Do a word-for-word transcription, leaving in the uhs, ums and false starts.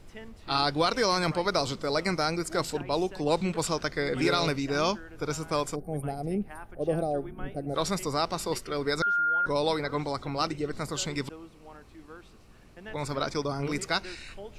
A Guardiola o ňom povedal, že to je legenda anglického futbalu. Klopp mu poslal také virálne video, ktoré sa stalo celkom známym. Odohral takmer osemsto zápasov, strelil viac gólov, inak on bol ako mladý devätnásťročný, potom sa vrátil do Anglicka.